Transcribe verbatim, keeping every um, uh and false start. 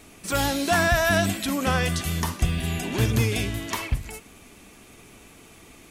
Stranded tonight with me.